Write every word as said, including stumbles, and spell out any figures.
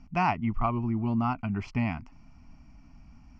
That you probably will not understand.